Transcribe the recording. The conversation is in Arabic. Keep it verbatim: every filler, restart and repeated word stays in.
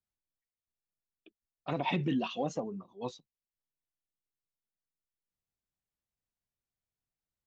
انا بحب اللحوسه والنغوصه.